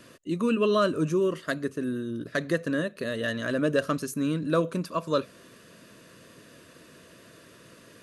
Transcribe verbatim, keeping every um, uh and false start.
يقول والله الأجور حقت ال... حقتنا يعني على مدى خمس سنين لو كنت في أفضل